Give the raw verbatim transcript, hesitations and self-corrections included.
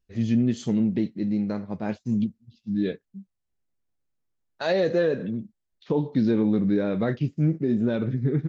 hüzünlü sonun beklediğinden habersiz gitmiş diye. Evet, evet, çok güzel olurdu ya. Ben kesinlikle izlerdim.